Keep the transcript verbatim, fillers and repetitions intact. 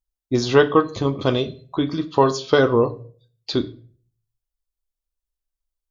His record company quickly forced Ferro to